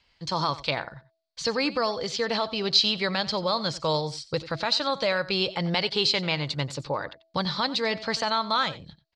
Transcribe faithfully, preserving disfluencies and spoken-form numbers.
mental health care. Cerebral is here to help you achieve your mental wellness goals with professional therapy and medication management support. one hundred percent online.